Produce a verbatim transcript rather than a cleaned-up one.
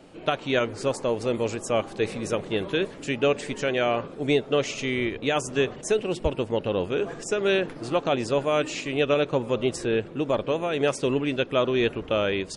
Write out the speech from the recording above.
Taki jak został w Zębożycach w tej chwili zamknięty, czyli do ćwiczenia umiejętności jazdy Centrum Sportów Motorowych. Chcemy zlokalizować niedaleko obwodnicy Lubartowa i miasto Lublin deklaruje tutaj współpracę